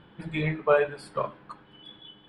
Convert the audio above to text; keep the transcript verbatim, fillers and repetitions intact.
gained by this talk.